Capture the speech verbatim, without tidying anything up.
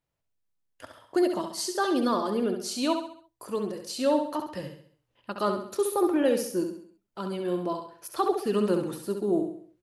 그니까 시장이나 아니면 지역 그런데 지역 카페 약간 투썸 플레이스 아니면 막 스타벅스 이런 데는 못 쓰고